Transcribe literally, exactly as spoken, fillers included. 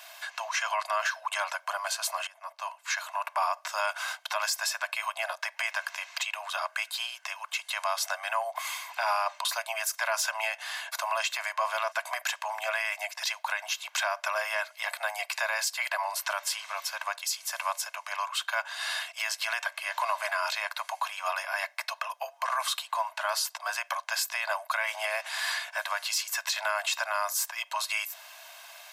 To už je holt náš úděl, tak budeme se snažit na to všechno dbát. Ptali jste si taky hodně na tipy, tak ty přijdou v zápětí, ty určitě vás neminou. A poslední věc, která se mě v tomhle ještě vybavila, tak mi připomněli někteří ukrajinští přátelé, jak na některé z těch demonstrací v roce dva tisíce dvacet do Běloruska jezdili taky jako novináři, jak to pokrývali a jak to byl obrovský kontrast mezi protesty na Ukrajině dva tisíce třináct čtrnáct i později